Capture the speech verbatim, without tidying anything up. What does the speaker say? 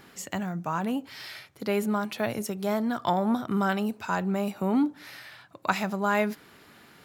and our body. Today's mantra is again Om Mani Padme Hum. I have a live